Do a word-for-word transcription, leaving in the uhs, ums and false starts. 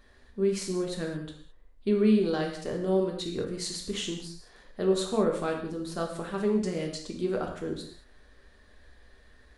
Reason returned. He realized the enormity of his suspicions, and was horrified with himself for having dared to give utterance